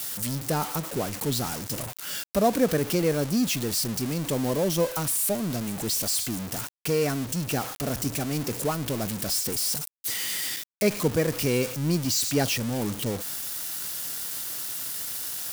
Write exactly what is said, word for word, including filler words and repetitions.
vita a qualcos'altro, proprio perché le radici del sentimento amoroso affondano in questa spinta, che è antica praticamente quanto la vita stessa. Ecco perché mi dispiace molto